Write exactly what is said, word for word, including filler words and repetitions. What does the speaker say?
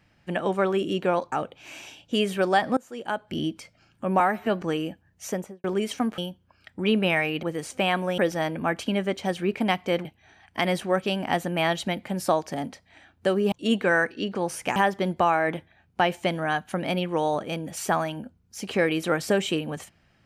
an overly eager out. He's relentlessly upbeat, remarkably, since his release from prison, remarried with his family in prison. Martinovich has reconnected and is working as a management consultant, though he eager Eagle Scout has been barred by FINRA from any role in selling securities or associating with